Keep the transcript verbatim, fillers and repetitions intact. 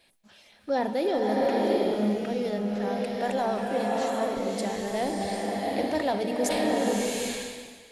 Guarda, io ho letto un libro un paio di anni fa che parlava proprio di una storia del genere e parlava di questa